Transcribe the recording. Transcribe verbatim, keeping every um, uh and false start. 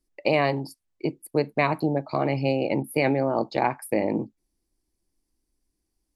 and it's with Matthew McConaughey and Samuel L. Jackson.